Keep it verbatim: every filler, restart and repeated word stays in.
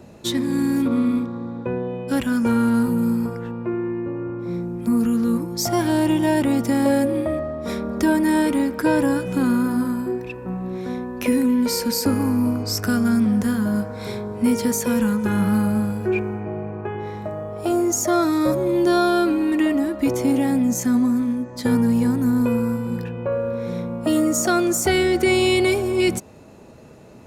Aralar nurlu seherlerden döner karalar. Gül susuz kalanda nece saralar. İnsanda ömrünü bitiren zaman canı yanar. İnsan sevdiğini